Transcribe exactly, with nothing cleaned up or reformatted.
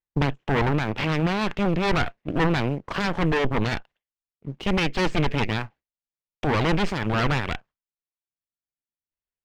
บัตรตั๋วโรงหนังแพงมากที่กรุงเทพอะโรงหนังข้างคอนโดผมอะที่เมเจอร์ซีนิเพล็กซ์นะตั๋วเล่มที่สามร้อยบาทอะ